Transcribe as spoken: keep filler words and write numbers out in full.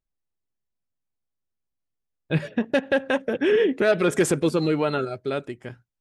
Claro, pero es que se puso muy buena la plática.